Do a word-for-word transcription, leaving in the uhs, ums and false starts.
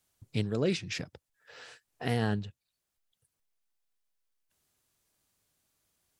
in relationship. And